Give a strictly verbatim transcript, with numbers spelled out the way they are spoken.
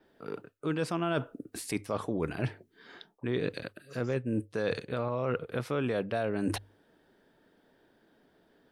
under sådana situationer, nu, jag vet inte, jag, har, jag följer Darren